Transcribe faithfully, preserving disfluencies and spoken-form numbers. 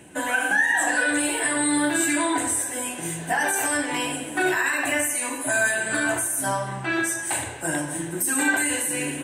Tell me how much you miss me. That's funny, I guess you heard my songs. Well, I'm too busy.